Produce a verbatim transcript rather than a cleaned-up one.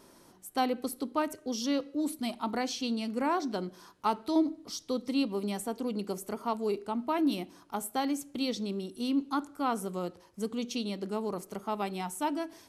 стали поступать уже устные обращения граждан о том, что требования сотрудников страховой компании остались прежними, и им отказывают в заключении договоров страхования ОСАГО